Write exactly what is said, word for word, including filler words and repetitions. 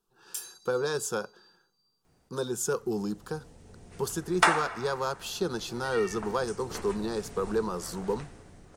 Появляется на лице улыбка. После третьего я вообще начинаю забывать о том, что у меня есть проблема с зубом.